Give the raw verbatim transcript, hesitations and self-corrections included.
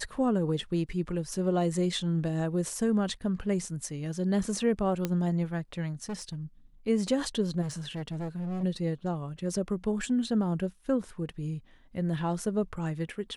squalor which we people of civilization bear with so much complacency as a necessary part of the manufacturing system is just as necessary to the community at large as a proportionate amount of filth would be in the house of a private rich